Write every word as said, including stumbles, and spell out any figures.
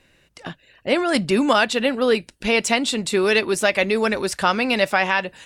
I didn't really do much. I didn't really pay attention to it. It was like I knew when it was coming. And if I had